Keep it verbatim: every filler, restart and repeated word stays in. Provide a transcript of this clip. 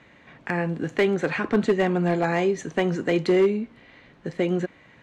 and the things that happen to them in their lives, the things that they do, the things